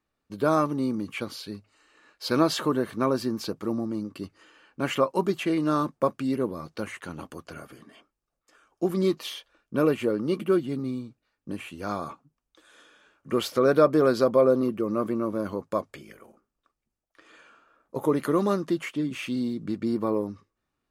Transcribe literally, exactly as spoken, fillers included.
Dávnými časy se na schodech na lezince pro muminky našla obyčejná papírová taška na potraviny. Uvnitř neležel nikdo jiný než já. Dost ledabyle zabalený do novinového papíru. O kolik romantičtější by bývalo,